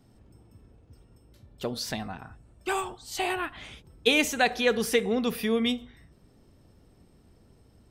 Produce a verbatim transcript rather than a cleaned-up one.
John Cena. John Cena. Esse daqui é do segundo filme.